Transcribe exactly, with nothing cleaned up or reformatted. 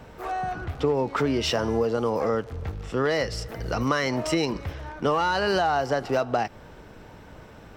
To creation was on our earth for rest. It's a mind thing. Now all the laws that we abide